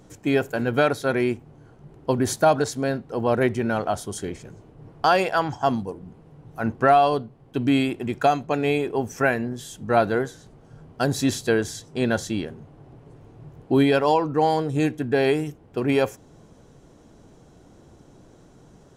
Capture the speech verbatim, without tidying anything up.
fiftieth anniversary of the establishment of a regional association. I am humbled and proud to be in the company of friends, brothers, and sisters in ASEAN. We are all drawn here today to reaffirm